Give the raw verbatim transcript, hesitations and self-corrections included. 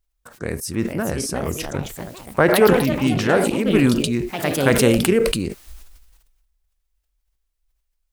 Какая цветная сорочка. Потертый пиджак и брюки, хотя и крепкие.